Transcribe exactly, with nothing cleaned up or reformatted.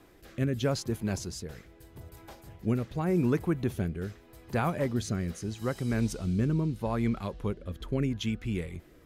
and adjust if necessary. When applying Liquid Defender, Dow AgroSciences recommends a minimum volume output of twenty G P A